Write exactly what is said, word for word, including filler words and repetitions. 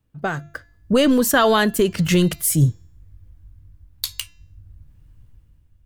back wey Musa wan take drink tea.